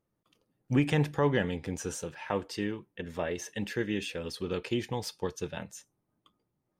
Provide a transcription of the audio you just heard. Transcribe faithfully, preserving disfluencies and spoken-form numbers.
Weekend programming consists of how-to, advice, and trivia shows with occasional sports events.